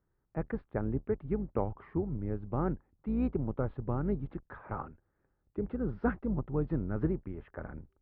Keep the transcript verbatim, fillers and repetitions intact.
X چینلہِ پٮ۪ٹھ یِم talk show میزبان تیٖتۍ متعصبانہ یہ چھِ کھران۔ تم چھنہٕ زانٛہہ تہ متوازن نظری پیش کران۔